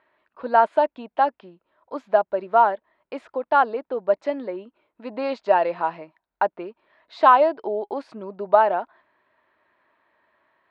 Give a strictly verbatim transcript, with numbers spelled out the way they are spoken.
ਖੁਲਾਸਾ ਕੀਤਾ ਕਿ ਉਸ ਦਾ ਪਰਿਵਾਰ ਇਸ ਘੁਟਾਲੇ ਤੋਂ ਬਚਣ ਲਈ ਵਿਦੇਸ਼ ਜਾ ਰਿਹਾ ਹੈ ਅਤੇ ਸ਼ਾਇਦ ਉਹ ਉਸ ਨੂੰ ਦੁਬਾਰਾ